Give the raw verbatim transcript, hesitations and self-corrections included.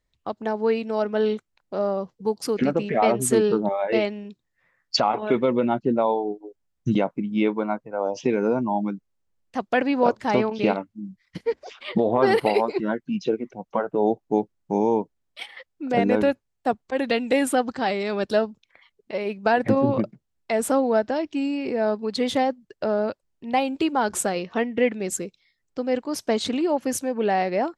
अपना वही normal books होती इतना तो थी, प्यारा सा पेंसिल, चलता था भाई। पेन। चार्ट और पेपर बना के लाओ या फिर ये बना के लाओ, ऐसे रहता था नॉर्मल। थप्पड़ भी बहुत अब खाए तो होंगे। क्या। बहुत बहुत मैंने यार, टीचर के थप्पड़ तो हो हो मैंने तो अलग। थप्पड़ डंडे सब खाए हैं, मतलब एक बार तो ऐसा हुआ था कि अ, मुझे शायद नाइन्टी मार्क्स आए हंड्रेड में से, तो मेरे को स्पेशली ऑफिस में बुलाया गया।